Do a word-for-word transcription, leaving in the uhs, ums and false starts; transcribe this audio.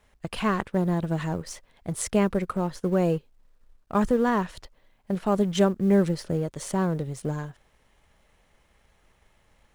A cat ran out of a house and scampered across the way. Arthur laughed, and father jumped nervously at the sound of his laugh.